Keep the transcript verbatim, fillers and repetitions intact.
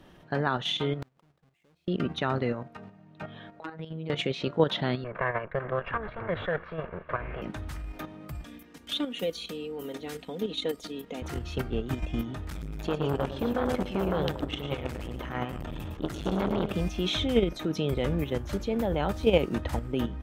和老师学习与交流。跨领域的学习过程也带来更多创新的设计与观点。上学期我们将同理设计带进性别议题，建立一个 Human to Human 故事内容平台，以期能弭平歧视，促进人与人之间的了解与同理。